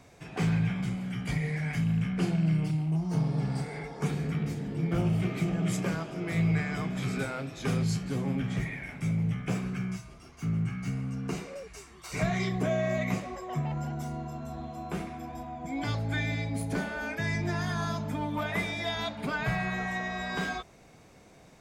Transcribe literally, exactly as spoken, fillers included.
Nothing can stop me now, 'cause I just don't care. Hey, Peg, nothing's turning out the way I planned.